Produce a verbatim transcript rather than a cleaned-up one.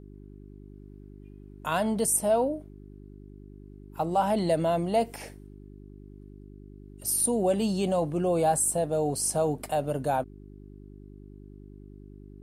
አንድ ሰው አላህን ለማምለክ እሱ ወልይ ነው ብሎ ያሰበው ሰው ቀብር ጋር